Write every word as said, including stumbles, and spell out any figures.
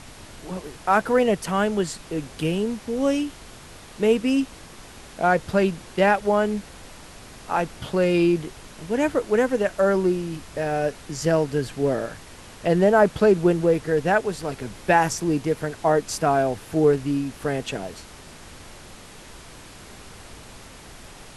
What, Ocarina of Time was a Game Boy? Maybe? I played that one. I played whatever whatever the early uh, Zeldas were. And then I played Wind Waker. That was like a vastly different art style for the franchise.